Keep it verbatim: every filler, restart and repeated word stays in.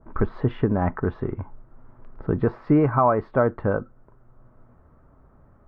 precision accuracy. So just see how I start to